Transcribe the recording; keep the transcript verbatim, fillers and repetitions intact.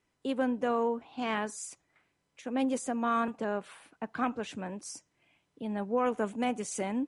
even though has tremendous amount of accomplishments in the world of medicine,